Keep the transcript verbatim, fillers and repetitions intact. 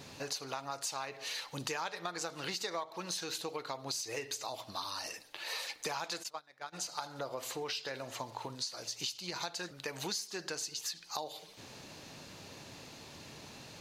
allzu langer Zeit. Und der hat immer gesagt, ein richtiger Kunsthistoriker muss selbst auch malen. Der hatte zwar eine ganz andere Vorstellung von Kunst, als ich die hatte. Der wusste, dass ich auch